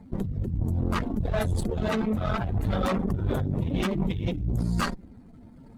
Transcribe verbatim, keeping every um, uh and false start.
That's when my company needs.